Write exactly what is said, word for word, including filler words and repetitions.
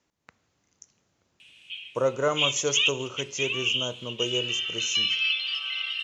программа все что вы хотели знать но боялись спросить